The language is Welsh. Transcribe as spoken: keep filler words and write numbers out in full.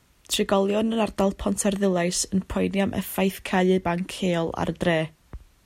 Trigolion yn ardal Pontarddulais yn poeni am effaith cau eu banc lleol ar y dref.